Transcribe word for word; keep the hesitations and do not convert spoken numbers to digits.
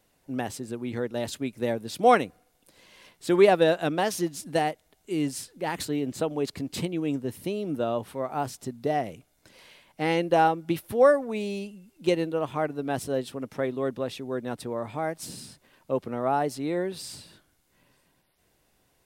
message that we heard last week there this morning. So we have a, a message that is actually in some ways continuing the theme, though, for us today. And um, before we get into the heart of the message, I just want to pray, Lord, bless your word now to our hearts. Open our eyes, ears.